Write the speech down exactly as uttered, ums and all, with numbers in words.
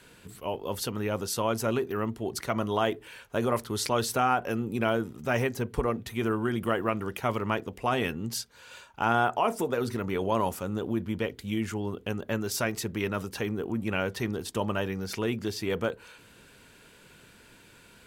of, of some of the other sides. They let their imports come in late. They got off to a slow start, and you know they had to put on together a really great run to recover to make the play-ins. Uh, I thought that was going to be a one-off and that we'd be back to usual, and and the Saints would be another team that would, you know, a team that's dominating this league this year. But